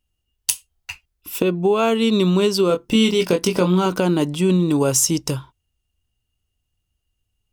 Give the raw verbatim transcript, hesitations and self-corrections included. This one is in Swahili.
Februari ni mwezi wa pili katika mwaka na Juni ni wa sita.